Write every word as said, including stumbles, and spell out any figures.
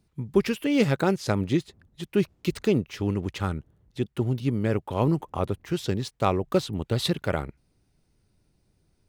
بہٕ چھس نہٕ یہ ہیکان سمجھتھ ز تہۍ کِتھ کٔنۍ چھو نہٕ وچھان ز تہنٛد یہ مےٚ رکاونک عادت چھ سٲنس تعلقس متٲثر کران۔